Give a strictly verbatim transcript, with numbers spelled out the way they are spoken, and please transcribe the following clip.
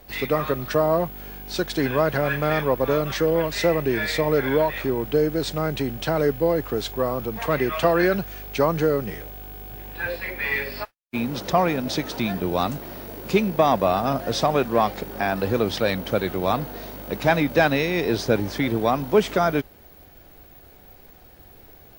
The Duncan Trow, sixteen Right Hand Man, Robert Earnshaw, seventeen Solid Rock, Hugh Davis, nineteen Tally Boy, Chris Grant, and twenty Torian, John Joe O'Neill. Torian sixteen to one, King Baba, a Solid Rock, and a Hill of Slane twenty to one. Canny Danny is thirty-three to one. Bush Guide